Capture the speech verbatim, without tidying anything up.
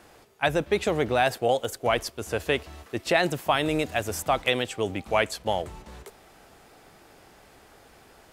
As a picture of a glass wall is quite specific, the chance of finding it as a stock image will be quite small.